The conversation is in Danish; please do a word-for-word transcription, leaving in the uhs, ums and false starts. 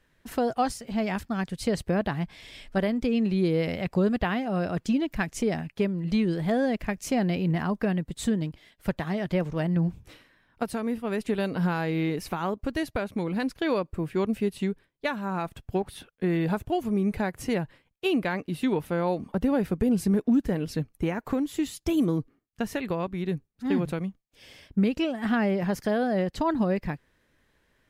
fået os her i Aftenradio til at spørge dig, hvordan det egentlig er gået med dig og, og dine karakterer gennem livet. Havde karaktererne en afgørende betydning for dig og der, hvor du er nu? Og Tommy fra Vestjylland har øh, svaret på det spørgsmål. Han skriver på fjorten fireogtyve, jeg har haft, brugt, øh, haft brug for mine karakterer en gang i syvogfyrre år, og det var i forbindelse med uddannelse. Det er kun systemet, der selv går op i det, skriver mm. Tommy. Mikkel har, har skrevet uh, tårnhøje karakterer.